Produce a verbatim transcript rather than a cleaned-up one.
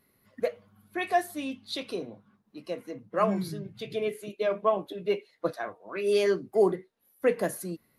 The fricassee chicken, you can say brown mm. stew chicken, you see they're brown today, but a real good fricassee